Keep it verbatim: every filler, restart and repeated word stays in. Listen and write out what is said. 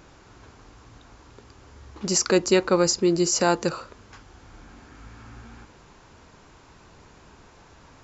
дискотека восьмидесятых